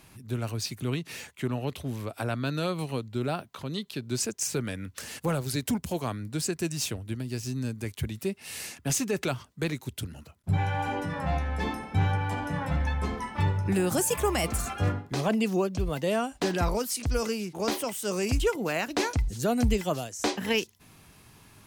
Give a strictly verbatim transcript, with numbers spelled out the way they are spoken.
de la recyclerie que l'on retrouve à la manœuvre de la chronique de cette semaine. Voilà, vous avez tout le programme de cette édition du magazine d'actualité. Merci d'être là. Belle écoute tout le monde. Le recyclomètre. Le rendez-vous hebdomadaire de la recyclerie ressourcerie d'Urwerg, zone des Gravas. Ré.